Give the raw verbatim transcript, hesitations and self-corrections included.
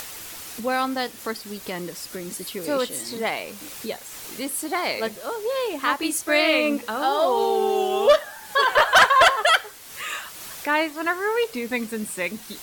We're on that first weekend of spring situation. So it's today. Yes. It's today. Let's, oh, yay. Happy, Happy spring. spring. Oh. oh. Guys, whenever we do things in sync,